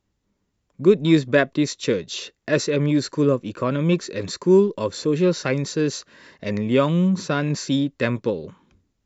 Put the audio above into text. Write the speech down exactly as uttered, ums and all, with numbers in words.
Good News Baptist Church S M U School of Economics and School of Social Sciences and Leong San See Temple